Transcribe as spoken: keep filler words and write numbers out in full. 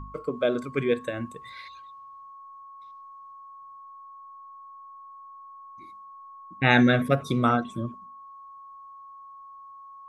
troppo bello, troppo divertente. Eh, ma infatti immagino.